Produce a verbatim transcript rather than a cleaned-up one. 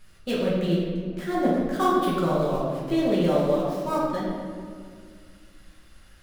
It would be kind of conjugal or filial or something.